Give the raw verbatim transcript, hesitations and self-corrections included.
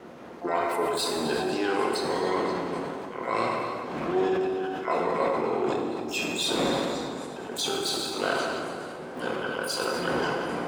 Like focusing the ears right with how about we can choose certain services for that. And that's it.